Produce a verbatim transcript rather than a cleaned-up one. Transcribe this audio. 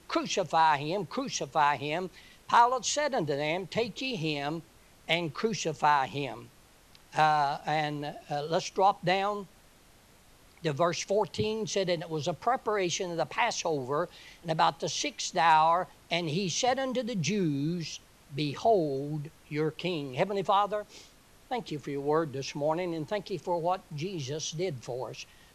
Crucify him, crucify him. Pilate said unto them, Take ye him and crucify him. Uh, and uh, let's drop down to verse fourteen. Said, And it was a preparation of the Passover, and about the sixth hour, and he said unto the Jews, Behold your king. Heavenly Father, thank you for your word this morning, and thank you for what Jesus did for us.